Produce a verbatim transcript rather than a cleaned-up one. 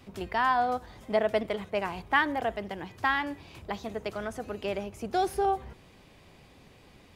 complicado, de repente las pegas están, de repente no están, la gente te conoce porque eres exitoso.